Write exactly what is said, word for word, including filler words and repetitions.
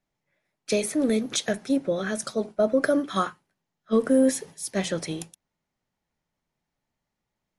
Jason Lynch of People has called bubblegum pop Hoku's specialty.